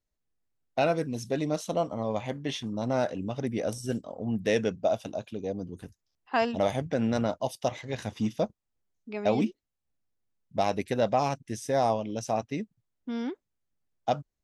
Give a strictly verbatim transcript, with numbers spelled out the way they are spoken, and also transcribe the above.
انا بالنسبه لي مثلا انا ما بحبش ان انا المغرب يأذن اقوم دابب بقى في الاكل جامد وكده. حلو. انا بحب ان انا افطر حاجه خفيفه جميل. قوي، بعد كده بعد ساعه ولا ساعتين مم.